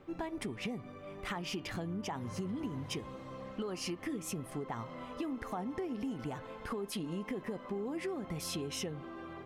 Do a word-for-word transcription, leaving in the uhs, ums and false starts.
班主任，他是成长引领者，落实个性辅导，用团队力量托举一个个薄弱的学生。